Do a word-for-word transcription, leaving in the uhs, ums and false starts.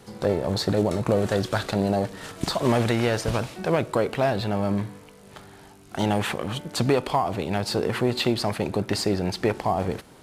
They obviously they want the glory days back, and you know, Tottenham over the years they've had they've had great players. You know, um, you know, for, to be a part of it. You know, to, if we achieve something good this season, to be a part of it.